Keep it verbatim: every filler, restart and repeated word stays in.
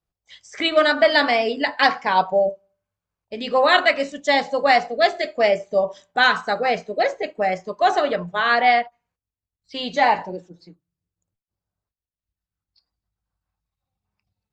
Scrivo una bella mail al capo e dico: guarda che è successo questo, questo e questo, passa questo, questo e questo, cosa vogliamo fare? Sì, certo che sul sicuro.